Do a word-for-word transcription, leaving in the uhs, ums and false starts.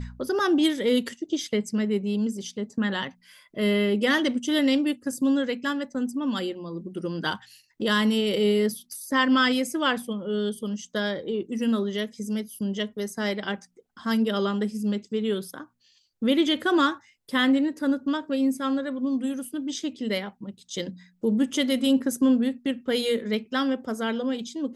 O zaman bir e, küçük işletme dediğimiz işletmeler e, genelde bütçelerin en büyük kısmını reklam ve tanıtıma mı ayırmalı bu durumda? Yani e, sermayesi var son, e, sonuçta e, ürün alacak, hizmet sunacak vesaire, artık hangi alanda hizmet veriyorsa verecek, ama kendini tanıtmak ve insanlara bunun duyurusunu bir şekilde yapmak için bu bütçe dediğin kısmın büyük bir payı reklam ve pazarlama için mi